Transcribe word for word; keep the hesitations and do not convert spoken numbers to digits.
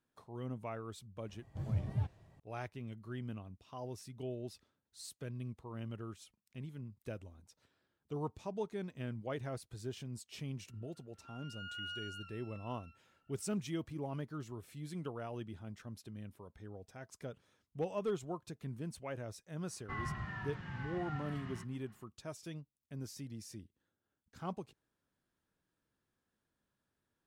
coronavirus budget plan, lacking agreement on policy goals, spending parameters, and even deadlines. The Republican and White House positions changed multiple times on Tuesday as the day went on, with some G O P lawmakers refusing to rally behind Trump's demand for a payroll tax cut, while others worked to convince White House emissaries that more money was needed for testing and the C D C. Complicated.